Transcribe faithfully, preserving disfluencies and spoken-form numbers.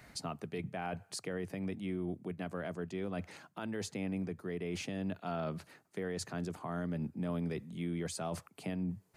It's not the big, bad, scary thing that you would never, ever do. Like understanding the gradation of various kinds of harm and knowing that you yourself can